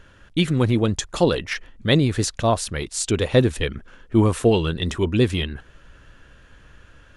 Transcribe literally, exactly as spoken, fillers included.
Even when he went to college, many of his classmates stood ahead of him, who have fallen into oblivion.